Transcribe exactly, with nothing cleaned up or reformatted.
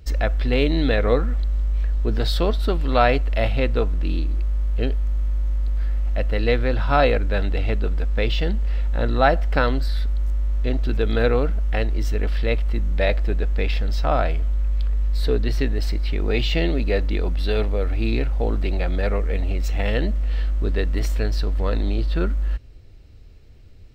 a plane mirror with the source of light ahead of the uh, at a level higher than the head of the patient, and light comes into the mirror and is reflected back to the patient's eye. So this is the situation. We get the observer here holding a mirror in his hand with a distance of one meter.